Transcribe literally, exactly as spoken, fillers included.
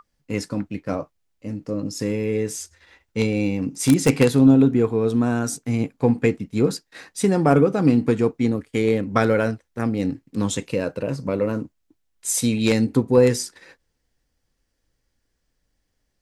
es complicado. Entonces, eh, sí, sé que es uno de los videojuegos más eh, competitivos. Sin embargo, también pues yo opino que Valorant también no se queda atrás. Valorant, si bien tú puedes